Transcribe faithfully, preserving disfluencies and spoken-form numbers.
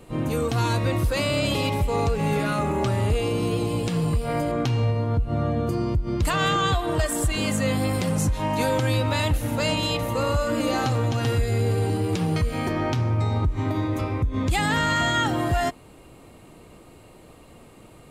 You haven't faithful Yahweh. Countless seasons you remain faithful Yahweh. Yahweh.